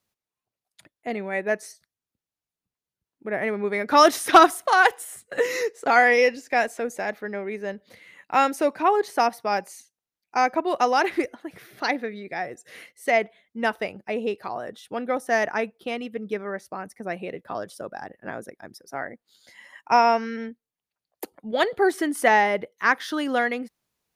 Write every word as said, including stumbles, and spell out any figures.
Anyway, that's what anyway, moving on. College soft spots. Sorry, it just got so sad for no reason. Um, so college soft spots, a couple a lot of you like five of you guys said, "Nothing. I hate college." One girl said, "I can't even give a response 'cause I hated college so bad." And I was like, "I'm so sorry." Um, one person said, "Actually learning"